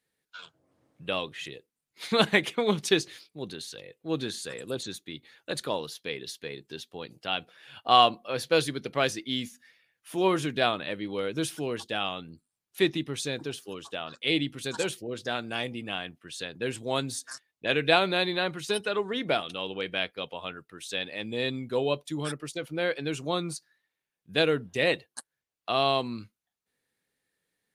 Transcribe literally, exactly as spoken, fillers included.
dog shit. Like, we'll just we'll just say it. We'll just say it. Let's just be let's call a spade a spade at this point in time. Um, especially with the price of E T H. Floors are down everywhere. There's floors down fifty percent. There's floors down eighty percent. There's floors down ninety-nine percent. There's ones that are down ninety-nine percent that'll rebound all the way back up one hundred percent and then go up two hundred percent from there. And there's ones that are dead. Um,